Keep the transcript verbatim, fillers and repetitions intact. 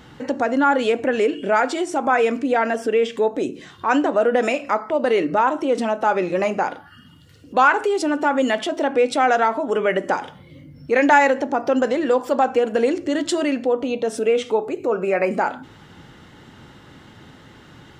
பதினாறு ஏப்ரலில் ராஜ்யசபா எம்பியான சுரேஷ் கோபி அந்த வருடமே அக்டோபரில் பாரதிய ஜனதாவில் இணைந்தார். பாரதிய ஜனதாவின் நட்சத்திர பேச்சாளராக உருவெடுத்தார். இரண்டாயிரத்து பத்தொன்பதில் லோக்சபா தேர்தலில் திருச்சூரில் போட்டியிட்ட சுரேஷ் கோபி தோல்வியடைந்தார்.